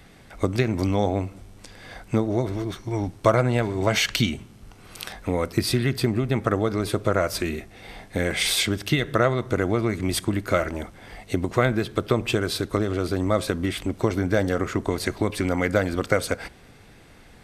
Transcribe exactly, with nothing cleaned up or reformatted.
один в ногу. Ну, поранення важкі. От. І цілі цим людям проводились операції. Швидкі, як правило, перевозили їх в міську лікарню. І буквально десь потім, через, коли я вже займався, більш, ну, кожен день я розшукував цих хлопців на Майдані, звертався.